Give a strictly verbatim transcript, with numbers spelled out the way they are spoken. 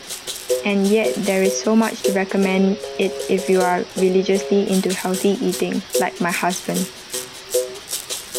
And yet there is so much to recommend it if you are religiously into healthy eating, like my husband.